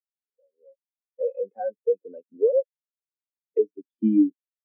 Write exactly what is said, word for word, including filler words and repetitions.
and, and kind of thinking like, what is the key